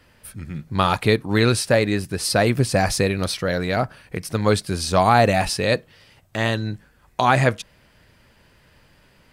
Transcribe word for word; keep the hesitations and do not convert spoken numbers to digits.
mm-hmm. market. Real estate is the safest asset in Australia. It's the most desired asset. And I have